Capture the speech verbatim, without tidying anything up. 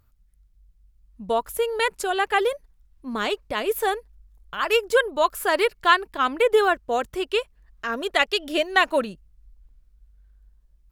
Boxing match চলাকালীন Mike Tyson আরেকজন বক্সারের কান কামড়ে দেওয়ার পর থেকে আমি তাকে ঘেন্না করি।